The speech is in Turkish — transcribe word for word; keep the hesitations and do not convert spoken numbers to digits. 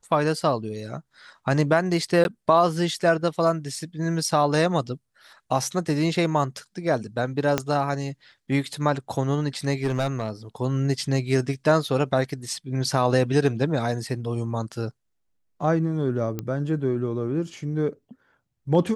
fayda sağlıyor ya. Hani ben de işte bazı işlerde falan disiplinimi sağlayamadım. Aslında dediğin şey mantıklı geldi. Ben biraz daha hani büyük ihtimal konunun içine girmem lazım. Konunun içine girdikten sonra belki disiplinimi sağlayabilirim, değil mi? Aynı senin de oyun mantığı. Aynen öyle abi. Bence de öyle olabilir. Şimdi